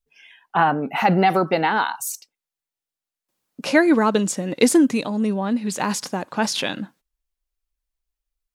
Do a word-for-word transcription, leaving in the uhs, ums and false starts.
um, had never been asked. Carrie Robinson isn't the only one who's asked that question.